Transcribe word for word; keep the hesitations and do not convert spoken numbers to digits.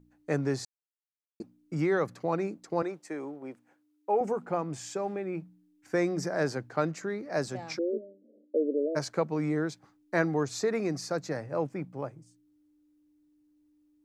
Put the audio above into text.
And this year of twenty twenty-two, we've overcome so many things as a country, as a yeah. church over the last couple of years, and we're sitting in such a healthy place.